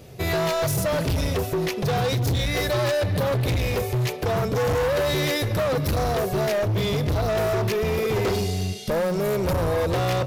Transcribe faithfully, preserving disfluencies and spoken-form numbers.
सखी जाइची रे टोकी कांदे कथा भाभी भाभी तने नला